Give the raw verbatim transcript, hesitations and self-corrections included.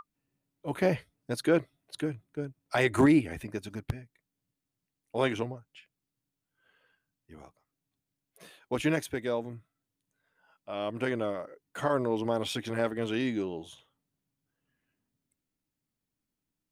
Okay, that's good. That's good. Good. I agree. I think that's a good pick. Well, thank you so much. You're welcome. What's your next pick, Elvin? Uh, I'm taking the Cardinals minus six and a half against the Eagles.